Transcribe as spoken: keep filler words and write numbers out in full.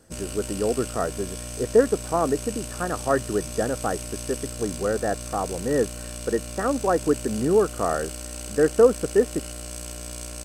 with the older cars. If there's a problem, it could be kind of hard to identify specifically where that problem is, but it sounds like with the newer cars, they're so sophisticated